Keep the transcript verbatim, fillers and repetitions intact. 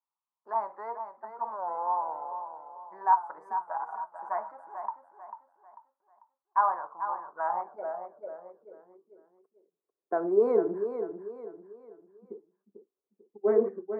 La gente es como la fresita. ¿Sabes qué? ¿Sabes qué? Ah, bueno, como ah, bueno, la gente, la gente, la gente, la gente. También, también, también, también. Bueno, bueno.